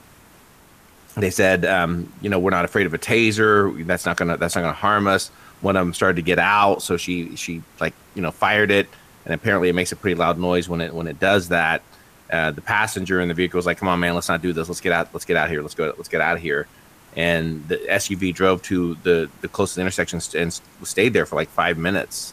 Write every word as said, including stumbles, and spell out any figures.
they said, um, you know, we're not afraid of a taser. That's not gonna that's not gonna harm us. One of them started to get out, so she she like you know fired it, and apparently it makes a pretty loud noise when it when it does that. Uh, the passenger in the vehicle was like, "Come on, man, let's not do this. Let's get out. Let's get out of here. Let's go. Let's get out of here." And the S U V drove to the the closest intersection and stayed there for like five minutes.